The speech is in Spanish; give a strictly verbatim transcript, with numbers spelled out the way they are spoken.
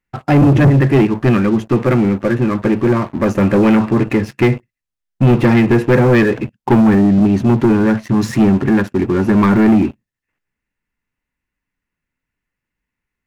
Hay mucha gente que dijo que no le gustó, pero a mí me pareció una película bastante buena porque es que mucha gente espera ver como el mismo tono de acción siempre en las películas de Marvel y